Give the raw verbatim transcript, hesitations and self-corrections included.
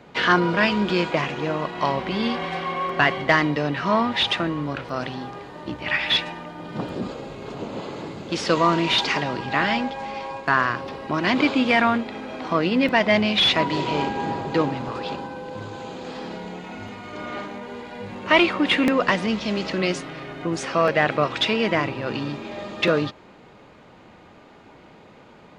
همرنگ دریا آبی و دندانهاش چون مروارید می‌درخشید. گیسوانش طلایی رنگ و مانند دیگران پایین بدنش شبیه دم ماهی. پری کوچولو از این که میتونست روزها در باغچه دریایی جایی